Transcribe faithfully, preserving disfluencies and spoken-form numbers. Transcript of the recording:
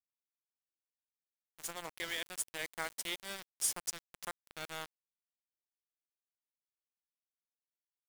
Was haben wir noch? Gary Anderson, der in Quarantäne ist, hat seinen Kontakt leider